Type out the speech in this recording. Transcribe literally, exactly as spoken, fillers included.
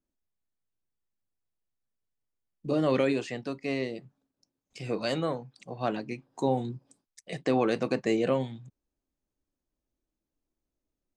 Bueno, bro, yo siento que, que bueno, ojalá que con este boleto que te dieron